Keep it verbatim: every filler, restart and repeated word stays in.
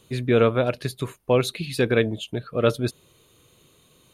zbiorowe artystów polskich i zagranicznych oraz występów